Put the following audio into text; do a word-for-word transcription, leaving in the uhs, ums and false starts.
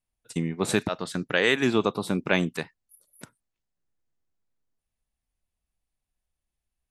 time. Você tá torcendo pra eles ou tá torcendo pra Inter?